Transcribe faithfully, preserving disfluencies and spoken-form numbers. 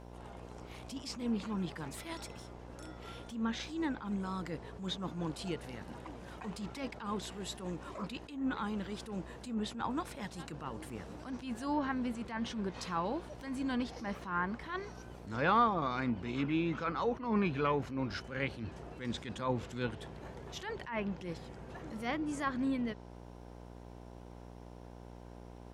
Die ist nämlich noch nicht ganz fertig. Die Maschinenanlage muss noch montiert werden. Und die Deckausrüstung und die Inneneinrichtung, die müssen auch noch fertig gebaut werden. Und wieso haben wir sie dann schon getauft, wenn sie noch nicht mehr fahren kann? Naja, ein Baby kann auch noch nicht laufen und sprechen, wenn es getauft wird. Stimmt eigentlich. Werden die Sachen hier in der